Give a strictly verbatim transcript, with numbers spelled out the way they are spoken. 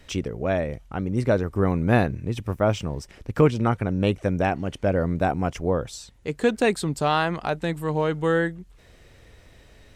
either way. I mean, these guys are grown men. These are professionals. The coach is not going to make them that much better and that much worse. It could take some time, I think, for Hoiberg.